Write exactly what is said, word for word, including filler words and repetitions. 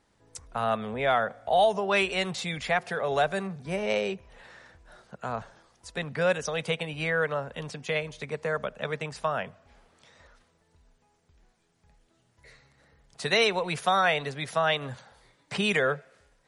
Um, we are all the way into chapter eleven. Yay! Uh, it's been good. It's only taken a year and, a, and some change to get there, but everything's fine. Today, what we find is we find Peter